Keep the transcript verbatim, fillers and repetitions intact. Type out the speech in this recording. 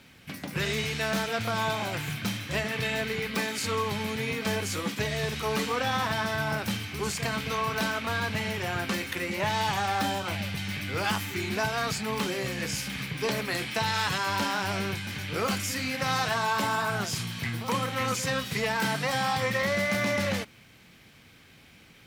Reina la paz en el inmenso universo terco y voraz, buscando la manera de crear afiladas nubes de metal, oxidadas por la ausencia de aire.